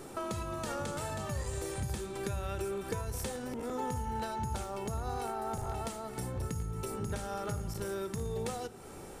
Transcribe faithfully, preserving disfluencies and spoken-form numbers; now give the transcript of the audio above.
Suka duka senyum dan tawa dalam sebuah